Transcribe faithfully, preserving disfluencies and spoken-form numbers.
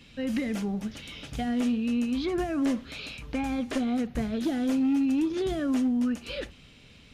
Super bom, super bom, super bom.